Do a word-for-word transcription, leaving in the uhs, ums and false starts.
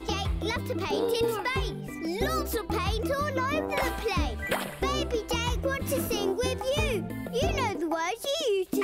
Jake loves to paint in space. Lots of paint all over the place. Baby Jake wants to sing with you. You know the words you used to